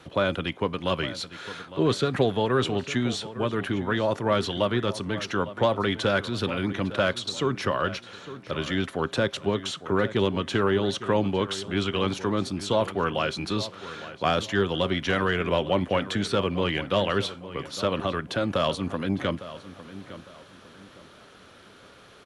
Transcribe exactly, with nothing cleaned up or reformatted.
plant and equipment levies. Lewis Central voters will choose whether to reauthorize a levy that's a mixture of property taxes and an income tax surcharge that is used for textbooks, curriculum materials, Chromebooks, musical instruments, and software licenses. Last year, the levy generated about one point two seven million dollars, with seven hundred ten thousand dollars from income